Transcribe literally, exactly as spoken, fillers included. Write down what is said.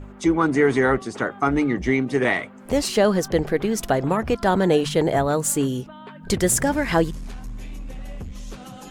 two one zero zero to start funding your dream today. This show has been produced by Market Domination, L L C. To discover how you